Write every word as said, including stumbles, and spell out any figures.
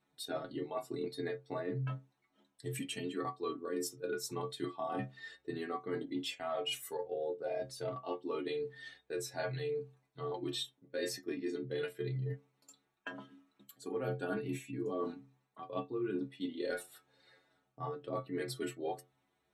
uh, your monthly internet plan. If you change your upload rate so that it's not too high, then you're not going to be charged for all that uh, uploading that's happening, uh, which basically isn't benefiting you. So what I've done, if you um, I've uploaded the P D F uh, documents which walk